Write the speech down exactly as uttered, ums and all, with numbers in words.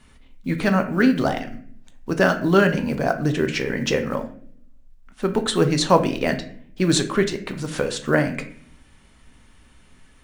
You cannot read Lamb without learning about literature in general, for books were his hobby and he was a critic of the first rank.